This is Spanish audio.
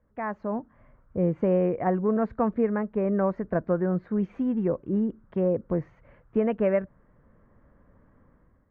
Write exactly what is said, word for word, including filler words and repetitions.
caso, eh, se, algunos confirman que no se trató de un suicidio y que pues tiene que ver